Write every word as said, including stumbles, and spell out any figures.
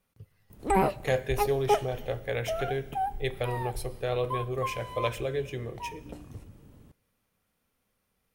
A kertész jól ismerte a kereskedőt, éppen annak szokta eladni az uraság felesleges gyümölcsét.